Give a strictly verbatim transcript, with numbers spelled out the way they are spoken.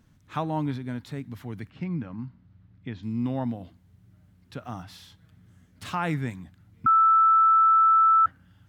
How long is it going to take before the kingdom is normal to us? Tithing,